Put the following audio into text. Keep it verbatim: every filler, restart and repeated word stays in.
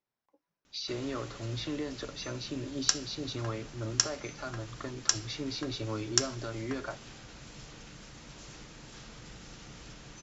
鲜有同性恋者相信异性性行为能带给他们跟同性性行为一样的愉悦感。